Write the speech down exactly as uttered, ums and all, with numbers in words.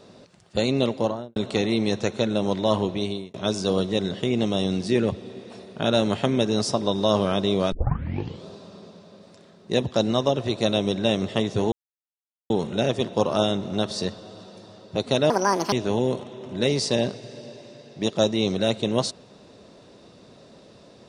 فإن القرآن الكريم يتكلم الله به عز وجل حينما ينزله على محمد صلى الله عليه وعلى آله. يبقى النظر في كلام الله من حيث هو لا في القرآن نفسه، فكلام الله من حيث هو ليس بقديم لكن وصف